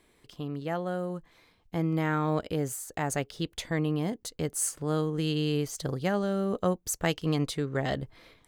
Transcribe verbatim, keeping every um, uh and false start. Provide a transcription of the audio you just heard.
It became yellow, and now is, as I keep turning it, it's slowly still yellow, oh, spiking into red.